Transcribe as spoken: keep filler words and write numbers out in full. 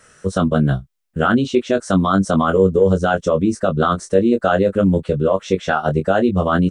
संपन्न। रानी शिक्षक सम्मान समारोह दो हज़ार चौबीस का ब्लॉक स्तरीय कार्यक्रम मुख्य ब्लॉक शिक्षा अधिकारी भवानी